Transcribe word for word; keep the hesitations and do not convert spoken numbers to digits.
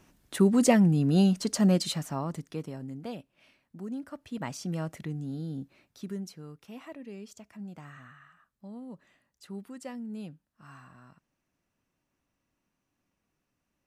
조부장님이 추천해 주셔서 듣게 되었는데 모닝커피 마시며 들으니 기분 좋게 하루를 시작합니다. 오, 조부장님. 아,